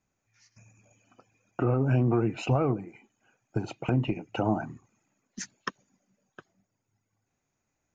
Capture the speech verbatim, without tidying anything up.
Grow angry slowly, there's plenty of time.